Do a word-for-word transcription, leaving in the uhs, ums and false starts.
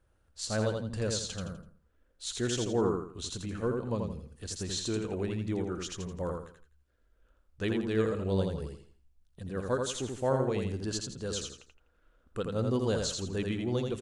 Silent and taciturn, scarce a word was to be heard among them as they stood awaiting the orders to embark. They were there unwillingly, and their hearts were far away in the distant desert, but none the less would they be willing to